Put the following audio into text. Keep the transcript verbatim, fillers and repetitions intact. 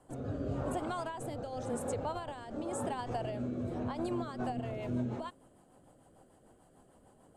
Занимал разные должности: повара, администраторы, аниматоры.